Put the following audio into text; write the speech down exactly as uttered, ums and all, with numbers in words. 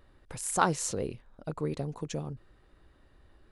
"Precisely," agreed Uncle John.